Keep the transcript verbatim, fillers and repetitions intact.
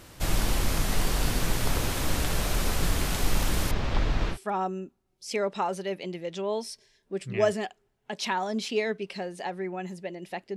From seropositive individuals, which yeah. wasn't a challenge here because everyone has been infected